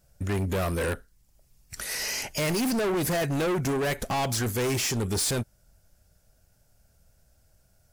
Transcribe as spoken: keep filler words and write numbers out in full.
being done there. And even though we've had no direct observation of the